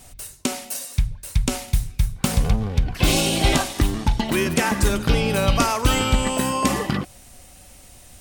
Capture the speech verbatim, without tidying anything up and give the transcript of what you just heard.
Clean it up. We've got to clean up our room.